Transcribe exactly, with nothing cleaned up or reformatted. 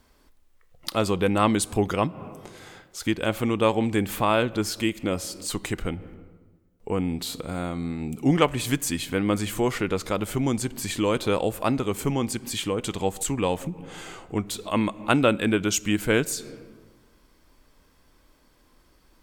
Also der Name ist Programm. Es geht einfach nur darum, den Pfahl des Gegners zu kippen. Und ähm, unglaublich witzig, wenn man sich vorstellt, dass gerade fünfundsiebzig Leute auf andere fünfundsiebzig Leute drauf zulaufen und am anderen Ende des Spielfelds